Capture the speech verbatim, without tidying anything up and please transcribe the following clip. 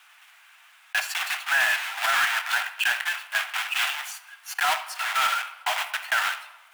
A seated man wearing a black jacket and blue jeans scalps a bird out of a carrot.